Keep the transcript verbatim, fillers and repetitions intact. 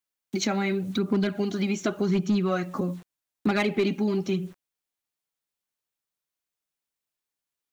diciamo in, dal punto di vista positivo, ecco, magari per i punti.